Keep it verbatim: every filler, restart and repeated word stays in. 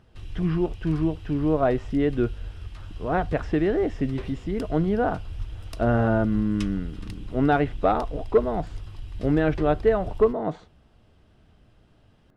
Toujours, toujours, toujours à essayer de voilà, persévérer. C'est difficile, on y va. Euh, on n'arrive pas, on recommence. On met un genou à terre, on recommence.